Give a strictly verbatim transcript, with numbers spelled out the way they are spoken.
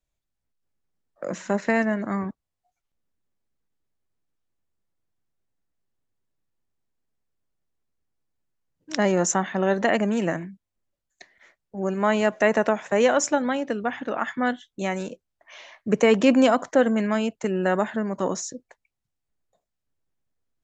ففعلا اه. ايوه صح، الغردقة جميلة، والمية بتاعتها تحفة. هي اصلا مية البحر الاحمر يعني بتعجبني اكتر من مية البحر المتوسط.